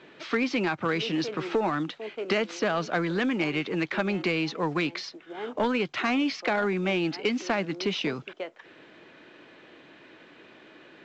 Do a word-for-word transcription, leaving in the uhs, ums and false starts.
freezing operation is performed, dead cells are eliminated in the coming days or weeks. Only a tiny scar remains inside the tissue.